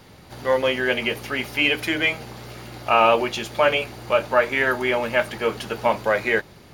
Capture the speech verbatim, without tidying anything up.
Normally you're going to get three feet of tubing, uh, which is plenty, but right here we only have to go to the pump right here.